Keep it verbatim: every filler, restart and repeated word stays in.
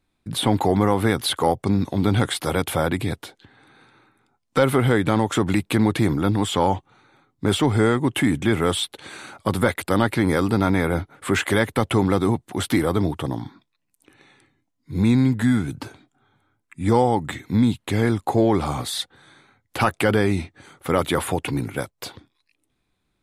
som kommer av vetskapen om den högsta rättfärdighet. Därför höjde han också blicken mot himlen och sa med så hög och tydlig röst att väktarna kring elden här nere förskräckta tumlade upp och stirrade mot honom. Min Gud, jag, Mikael Kolhas, tackar dig för att jag fått min rätt.